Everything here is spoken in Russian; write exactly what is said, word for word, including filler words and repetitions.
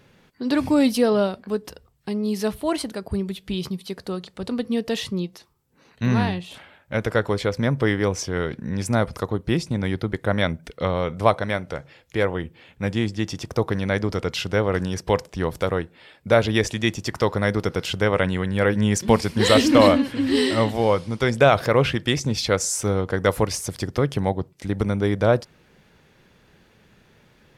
Ну, другое дело, вот они зафорсят какую-нибудь песню в ТикТоке, потом от нее тошнит, понимаешь? Mm. Это как вот сейчас мем появился, не знаю под какой песней, на Ютубе коммент, э, два коммента. Первый: надеюсь, дети ТикТока не найдут этот шедевр и не испортят его. Второй: даже если дети ТикТока найдут этот шедевр, они его не, не испортят ни за что. Вот, ну то есть да, хорошие песни сейчас, когда форсятся в ТикТоке, могут либо надоедать.